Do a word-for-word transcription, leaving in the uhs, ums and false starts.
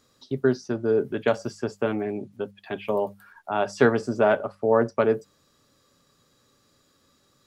keepers to the, the justice system and the potential uh, services that affords, but it's